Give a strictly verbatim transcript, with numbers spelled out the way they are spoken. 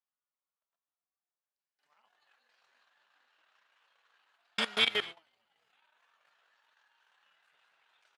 Wow. He needed one.